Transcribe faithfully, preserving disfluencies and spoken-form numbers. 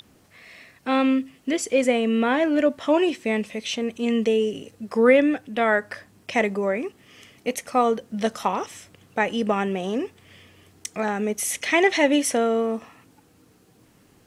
Um, this is a My Little Pony fanfiction in the grim dark category. It's called The Cough by Ebon Main. Um, it's kind of heavy, so